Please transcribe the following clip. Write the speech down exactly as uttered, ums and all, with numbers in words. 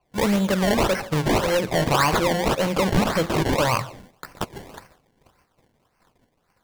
die in den gemäßigten Polen Eurasiens in den Tropen vor.